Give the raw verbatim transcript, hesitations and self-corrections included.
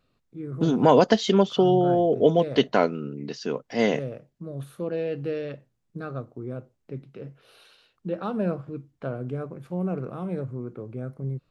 いうふううん、まあに私も考えそう思っててて、たんですよ。ええ。ええ、もうそれで長くやってきて、で雨が降ったら逆にそうなると雨が降ると逆に